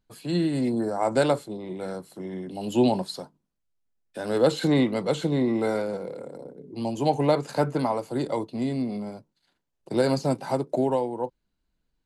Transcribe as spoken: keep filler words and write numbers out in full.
في عدالة في ال- في المنظومة نفسها. يعني ما يبقاش ال- ما يبقاش ال- المنظومة كلها بتخدم على فريق أو اتنين. تلاقي مثلا اتحاد الكورة ورابطة